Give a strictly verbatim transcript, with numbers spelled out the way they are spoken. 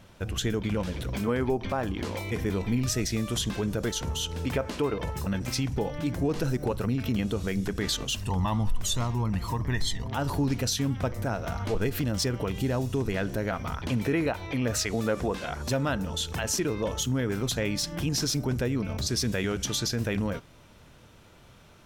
tu cero kilómetro. Nuevo Palio es de dos mil seiscientos cincuenta pesos. Pickup Toro con anticipo y cuotas de cuatro mil quinientos veinte pesos. Tomamos tu usado al mejor precio. Adjudicación pactada. Podés financiar cualquier auto de alta gama. Entrega en la segunda cuota. Llámanos al cero dos nueve dos seis, quince cincuenta y uno, sesenta y ocho sesenta y nueve.